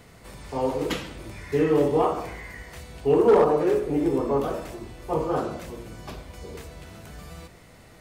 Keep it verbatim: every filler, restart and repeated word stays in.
ചെയ്ത് നോക്കുക. കൊള്ളുവാണെങ്കിൽ എനിക്ക് കൊണ്ടോട്ടെ, പ്രശ്നമല്ല.